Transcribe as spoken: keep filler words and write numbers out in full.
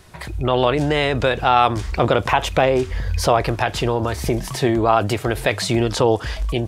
Not a lot in there, but um, I've got a patch bay so I can patch in all my synths to uh, different effects units or in